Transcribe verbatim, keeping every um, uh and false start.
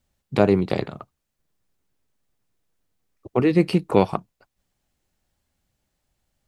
誰みたいな。これで結構は、